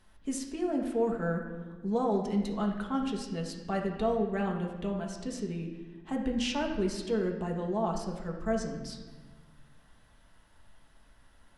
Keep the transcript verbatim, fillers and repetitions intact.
His feeling for her, lulled into unconsciousness by the dull round of domesticity, had been sharply stirred by the loss of her presence.